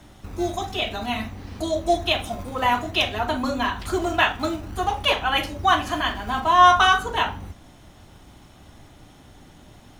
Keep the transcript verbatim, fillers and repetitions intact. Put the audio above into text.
กูก็เก็บแล้วไงกูกูเก็บของกูแล้วกูเก็บแล้วแต่มึงอ่ะคือมึงแบบมึงจะต้องเก็บอะไรทุกวันขนาดนั้นนะบ้าป้าคือแบบ